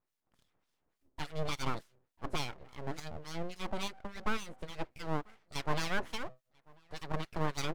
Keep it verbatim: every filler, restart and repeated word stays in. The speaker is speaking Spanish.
unilateral. O sea, no es unilateral como tal, sino que es como la paradoja, la pones como delante